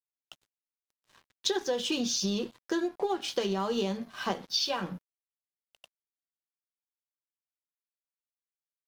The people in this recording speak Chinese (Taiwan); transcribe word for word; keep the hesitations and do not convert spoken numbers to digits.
这则讯息跟过去的谣言很像。